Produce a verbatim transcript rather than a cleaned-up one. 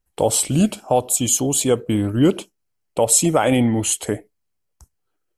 Das Lied hat sie so sehr berührt, dass sie weinen musste.